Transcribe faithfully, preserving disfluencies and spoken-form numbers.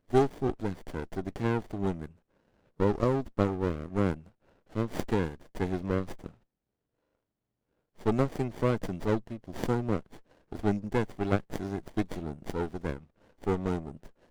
Forefoot left her to the care of the women, while old Barrois ran, half scared, to his master. For nothing frightens old people so much as when death relaxes its vigilance over them for a moment,